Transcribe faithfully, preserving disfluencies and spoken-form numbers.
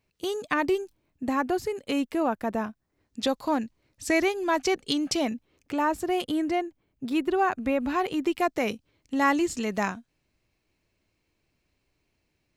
ᱤᱧ ᱟᱹᱰᱤᱧ ᱫᱷᱟᱫᱚᱥᱤᱧ ᱟᱹᱭᱠᱟᱹᱣ ᱟᱠᱟᱫᱟ ᱡᱚᱠᱷᱚᱱ ᱥᱮᱹᱨᱮᱹᱧ ᱢᱟᱪᱮᱫ ᱤᱧ ᱴᱷᱮᱱ ᱠᱞᱟᱥᱨᱮ ᱤᱧᱨᱮᱱ ᱜᱤᱫᱽᱨᱟᱹᱣᱟᱜ ᱵᱮᱵᱷᱟᱨ ᱤᱫᱤ ᱠᱟᱛᱮᱭ ᱞᱟᱹᱞᱤᱥ ᱞᱮᱫᱟ ᱾